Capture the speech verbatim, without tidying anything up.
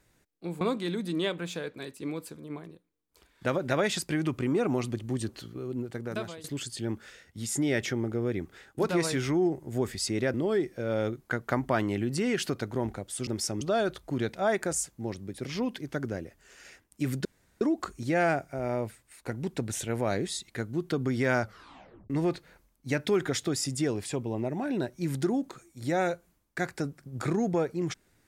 Многие люди не обращают на эти эмоции внимания. Давай, давай я сейчас приведу пример, может быть, будет тогда давай. Нашим слушателям яснее, о чем мы говорим. Вот давай. Я сижу в офисе, и рядной э, компания людей что-то громко обсуждают, обсуждают, курят айкос, может быть, ржут и так далее. И вдруг я э, как будто бы срываюсь, как будто бы я... Ну вот, я только что сидел, и все было нормально, и вдруг я как-то грубо им